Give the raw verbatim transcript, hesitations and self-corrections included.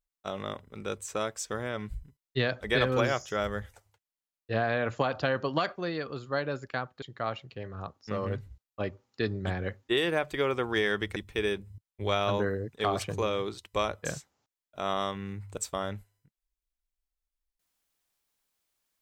I don't know. That sucks for him. Yeah. Again, a playoff was, driver. Yeah, it had a flat tire, but luckily it was right as the competition caution came out, so mm-hmm. it like didn't matter. He did have to go to the rear because he pitted well. Under it was closed, but yeah. um, that's fine.